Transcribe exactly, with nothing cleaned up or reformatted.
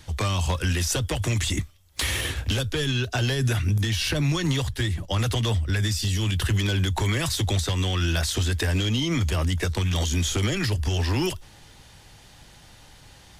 par les sapeurs-pompiers. L'appel à l'aide des chamois niortais. En attendant la décision du tribunal de commerce concernant la société anonyme, verdict attendu dans une semaine, jour pour jour.